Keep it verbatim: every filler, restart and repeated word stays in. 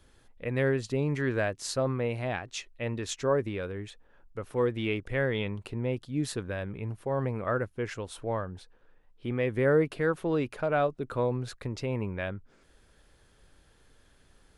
and there is danger that some may hatch and destroy the others before the Aparian can make use of them in forming artificial swarms. He may very carefully cut out the combs containing them,